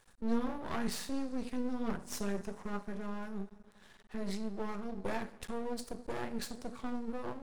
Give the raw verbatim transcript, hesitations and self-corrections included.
No, I see we cannot, sighed the crocodile, as he waddled back towards the banks of the Congo.